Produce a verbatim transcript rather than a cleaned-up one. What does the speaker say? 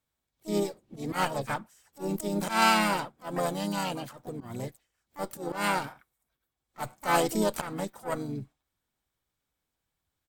ที่ดีมากเลยครับจริงๆถ้าประเมินง่ายๆนะครับคุณหมอเล็กก็คือว่าปัจจัยที่จะทำให้คน